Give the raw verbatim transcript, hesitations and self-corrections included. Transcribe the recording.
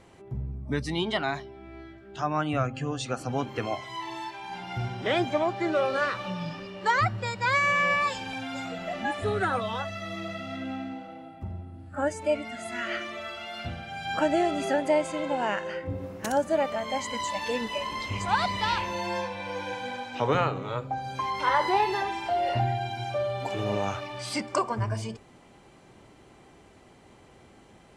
別にいいんじゃない？たまには教師がサボっても。免許持ってんだろうな。持ってない。嘘だろ？こうしてるとさ、この世に存在するのは青空と私たちだけみたいな気がして。食べないのね。食べます。このまま。すっごくお腹空いて。